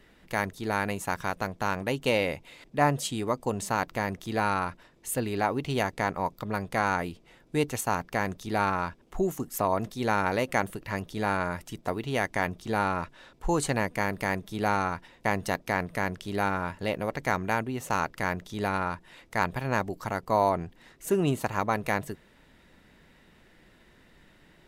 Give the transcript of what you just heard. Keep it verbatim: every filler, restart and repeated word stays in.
การกีฬาในสาขาต่างๆได้แก่ด้านชีวกลศาสตร์การกีฬาสรีรวิทยาการออกกำลังกายเวชศาสตร์การกีฬาผู้ฝึกสอนกีฬาและการฝึกทางกีฬาจิตวิทยาการกีฬาโภชนาการการกีฬาการจัดการการกีฬาและนวัตกรรมด้านวิทยาศาสตร์การกีฬาการพัฒนาบุคลากรซึ่งมีสถาบันการศึก